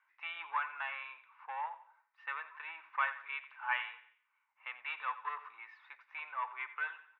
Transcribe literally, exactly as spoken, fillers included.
T one nine four seven three five eight I and date of birth is sixteenth of April